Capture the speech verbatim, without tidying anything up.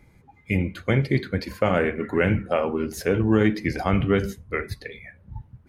In twenty twenty-five, Grandpa will celebrate his hundredth birthday.